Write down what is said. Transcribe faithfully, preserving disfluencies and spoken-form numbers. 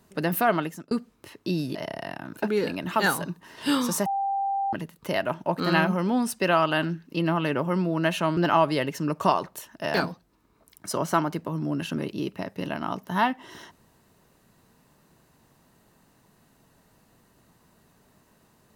Och den för man liksom upp i eh, öppningen, halsen. Ja. Så sätter man lite te då. Och mm. den här hormonspiralen innehåller ju då hormoner som den avger liksom lokalt. Eh, ja. Så samma typ av hormoner som är i p-pillerna och allt det här.